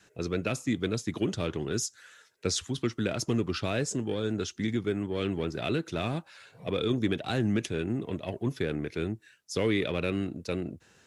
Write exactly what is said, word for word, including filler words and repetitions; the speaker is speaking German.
Also wenn das die, wenn das die Grundhaltung ist, dass Fußballspieler erstmal nur bescheißen wollen, das Spiel gewinnen wollen, wollen sie alle, klar, aber irgendwie mit allen Mitteln und auch unfairen Mitteln, sorry, aber dann, dann